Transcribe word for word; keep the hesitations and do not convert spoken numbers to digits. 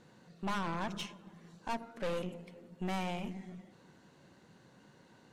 March, April, May,